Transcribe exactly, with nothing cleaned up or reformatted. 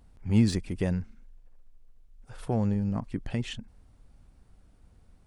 Music again. The forenoon occupation.